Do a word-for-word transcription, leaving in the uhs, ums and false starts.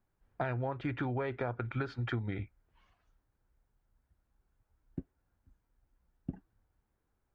I want you to wake up and listen to me.